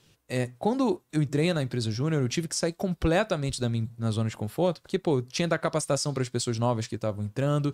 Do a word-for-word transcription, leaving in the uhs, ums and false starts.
É, quando eu entrei na empresa júnior, eu tive que sair completamente da minha na zona de conforto, porque, pô, eu tinha da capacitação para as pessoas novas que estavam entrando,